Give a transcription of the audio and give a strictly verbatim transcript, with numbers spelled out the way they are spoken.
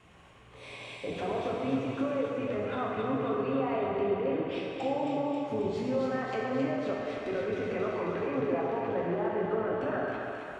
El famoso físico Stephen Hawking podría entender cómo funciona el universo, pero dice que no comprende la popularidad de Donald Trump.